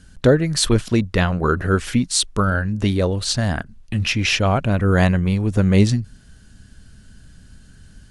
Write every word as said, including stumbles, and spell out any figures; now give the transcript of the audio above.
Darting swiftly downward, her feet spurned the yellow sand, and she shot at her enemy with amazing